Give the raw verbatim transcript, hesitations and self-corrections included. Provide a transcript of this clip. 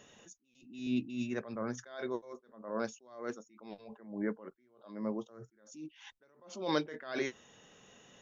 y, y de pantalones cargos, de pantalones suaves, así como que muy deportivo. También me gusta vestir así. De ropa sumamente cálida,